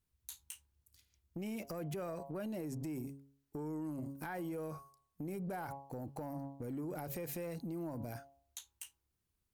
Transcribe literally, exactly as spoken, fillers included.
Ní ọjọ́ Wednesday, oòrùn á yọ nígbà kọ̀ọ̀kan pẹ̀lú afẹ́fẹ́ níwọ̀nba.